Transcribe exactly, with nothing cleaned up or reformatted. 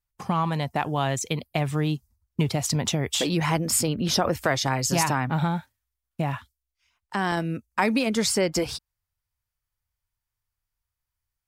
prominent that was in every New Testament church. But you hadn't seen, you saw it with fresh eyes this yeah, time. Uh-huh. Yeah. Um, I'd be interested to